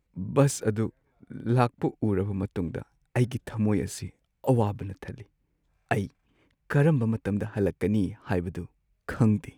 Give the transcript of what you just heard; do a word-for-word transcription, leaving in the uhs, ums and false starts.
Bus ꯑꯗꯨ ꯂꯥꯛꯄ ꯎꯔꯕ ꯃꯇꯨꯡꯗ ꯑꯩꯒꯤ ꯊꯝꯃꯣꯏ ꯑꯁꯤ ꯑꯋꯥꯕꯅ ꯊꯜꯂꯤ꯫ ꯑꯩ ꯀꯔꯝꯕ ꯃꯇꯝꯗ ꯍꯜꯂꯛꯀꯅꯤ ꯍꯥꯏꯕꯗꯨ ꯈꯪꯗꯦ꯫